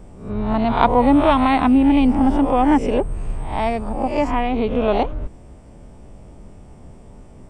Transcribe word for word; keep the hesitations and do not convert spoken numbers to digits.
মানে প্ৰগ্ৰেমটো আমাৰ আমি মানে ইনফৰমেশ্যন পোৱা নাছিলোঁ ঘপককৈ ছাৰে হেৰিটো ল'লে